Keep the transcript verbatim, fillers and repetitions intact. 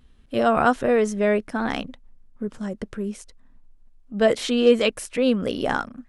"Your offer is very kind," replied the priest, "but she is extremely young.